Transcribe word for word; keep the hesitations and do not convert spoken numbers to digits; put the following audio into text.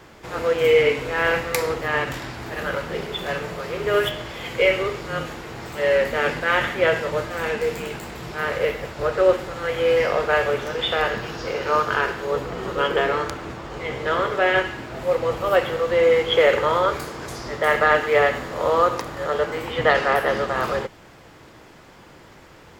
ahogy Milano در قنوات کشور مکانی داشت. امروز هم در برخی از نقاط اردبیل و ارتفاعات استانهای آذربایجان شرقی، تهران، البرز، مازندران، زندان و هرمزها و جنوب کرمان در بعضی از نقاط، حالا به ویژه در بعد از اوایل